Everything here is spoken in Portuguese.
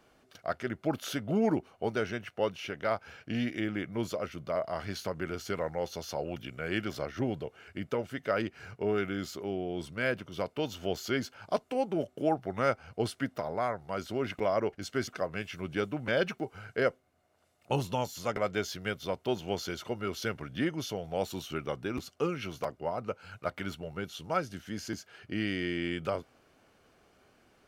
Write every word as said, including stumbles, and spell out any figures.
aquele porto seguro onde a gente pode chegar e ele nos ajudar a restabelecer a nossa saúde, né? Eles ajudam. Então fica aí eles, os médicos, a todos vocês, a todo o corpo, né, hospitalar, mas hoje, claro, especificamente no Dia do Médico, é os nossos agradecimentos a todos vocês. Como eu sempre digo, são nossos verdadeiros anjos da guarda naqueles momentos mais difíceis e da